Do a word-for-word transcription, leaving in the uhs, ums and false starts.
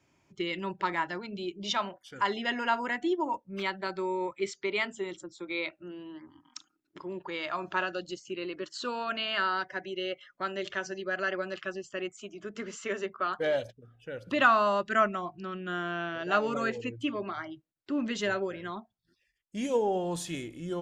non pagata, quindi diciamo a Certo. livello lavorativo mi ha dato esperienze nel senso che mh, comunque ho imparato a gestire le persone, a capire quando è il caso di parlare, quando è il caso di stare zitti, tutte queste cose qua. Certo, certo. Però, però no, non eh, Non hai un lavoro lavoro effettivo effettivo. mai. Tu invece lavori, Ok. no? Io sì, io